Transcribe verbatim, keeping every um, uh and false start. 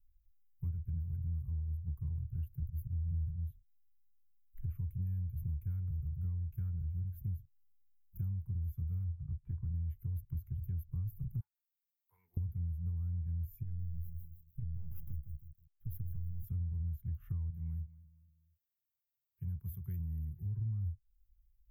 Varpinė vadina alaus bokalą prieš stipresnius gėrimus. Kai šokinėjantis nuo kelio ir atgal į kelią žvilgsnis, ten, kur visada aptiko neaiškios paskirties pastatą, banguotomis belangėmis sienomis ir bokštų, su siauromis angomis lyg šaudymai. Kai nepasukai nei į urmą,